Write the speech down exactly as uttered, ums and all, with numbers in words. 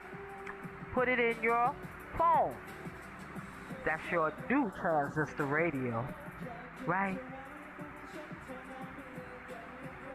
Put it in your phone. That's your new transistor radio, right?